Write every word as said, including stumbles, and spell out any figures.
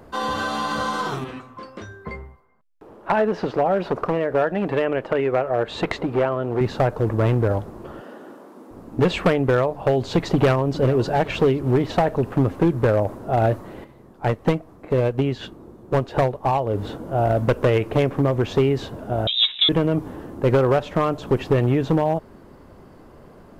Hi, this is Lars with Clean Air Gardening. Today I'm going to tell you about our sixty gallon recycled rain barrel. This rain barrel holds sixty gallons, and it was actually recycled from a food barrel. Uh, I think uh, these once held olives, uh, but they came from overseas. Uh, food in them. They go to restaurants, which then use them all.